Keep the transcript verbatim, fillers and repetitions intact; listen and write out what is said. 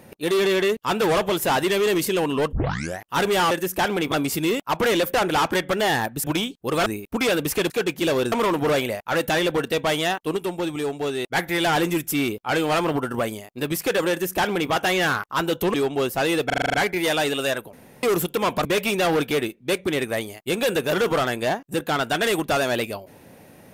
எடு எடு எடு அந்த உரப்பல்ஸ் அதிநவீன மிஷின்ல ஒன்னு லோட் அருமையா எடுத்து ஸ்கேன் பண்ணி மிஷின் அப்படியே லெஃப்ட் ஹேண்ட்ல ஆபரேட் பண்ண புடி ஒரு வேளை புடி அந்த பிஸ்கட் பிஸ்கட் கீழ வருது நம்பர் ஒன்னு போடுவாங்க அப்படியே தலையில போட்டு தேய்ப்பாங்க தொண்ணூத்தி ஒன்பது புள்ளி ஒன்பது பாக்டீரியா எல்லாம் அழிஞ்சிருச்சு அப்படியே விளம்பரம் போட்டுட்டு இருப்பாங்க இந்த பிஸ்கட் அப்படியே எடுத்து ஸ்கேன் பண்ணி பார்த்தாங்கன்னா அந்த தொண்ணூத்தி ஒன்பது சதவீத பாக்டீரியா எல்லாம் இதுல தான் இருக்கும் ஒரு சுத்தமா பேக்கிங் தான் ஒரு கேடு பேக் பண்ணி எடுக்கிறாங்க எங்க இந்த கருட புராணங்க இதற்கான தண்டனை கொடுத்தாதான் வேலைக்கு ஆகும்